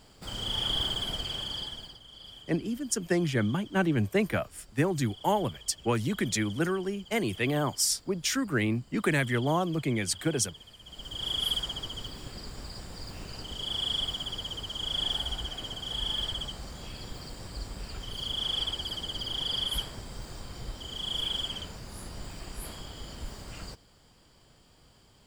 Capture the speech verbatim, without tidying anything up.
And even some things you might not even think of. They'll do all of it, while you can do literally anything else. With TruGreen, you can have your lawn looking as good as a...